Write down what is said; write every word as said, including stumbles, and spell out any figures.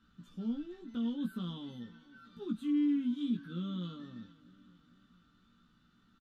从斗扫，不拘一格。